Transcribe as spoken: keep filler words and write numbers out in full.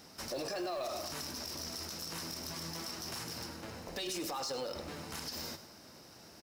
我们看到了，悲剧发生了。